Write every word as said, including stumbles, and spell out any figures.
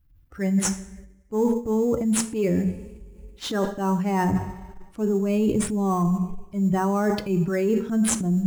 Prince, both bow and spear shalt thou have, for the way is long, and thou art a brave huntsman.